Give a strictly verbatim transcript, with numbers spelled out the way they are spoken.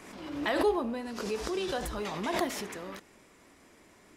알고 보면은 그게 뿌리가 저희 엄마 탓이죠.